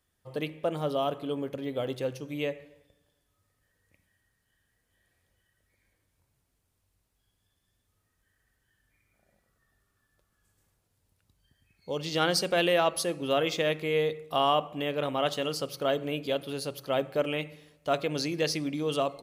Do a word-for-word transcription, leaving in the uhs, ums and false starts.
तिरपन हज़ार किलोमीटर ये गाड़ी चल चुकी है। और जी जाने से पहले आपसे गुजारिश है कि आपने अगर हमारा चैनल सब्सक्राइब नहीं किया तो उसे सब्सक्राइब कर लें ताकि मज़ीद ऐसी वीडियोज़ आपको